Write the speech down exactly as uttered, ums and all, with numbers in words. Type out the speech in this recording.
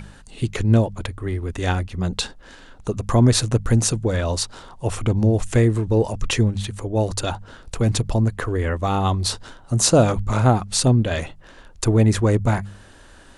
He could not but agree with the argument that the promise of the Prince of Wales offered a more favourable opportunity for Walter to enter upon the career of arms, and so, perhaps, some day, to win his way back